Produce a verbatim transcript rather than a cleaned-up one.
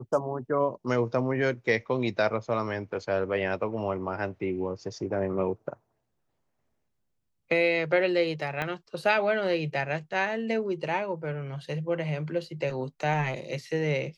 gusta mucho, me gusta mucho el que es con guitarra solamente, o sea, el vallenato como el más antiguo, ese sí también me gusta. Eh, pero el de guitarra no, o sea, bueno, de guitarra está el de Huitrago, pero no sé, por ejemplo, si te gusta ese de